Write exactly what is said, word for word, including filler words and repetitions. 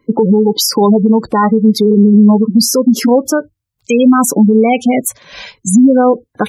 Ik kon ook op school hebben ook daar eventuele mening over. Dus zo die grote thema's, ongelijkheid, zie je wel, dat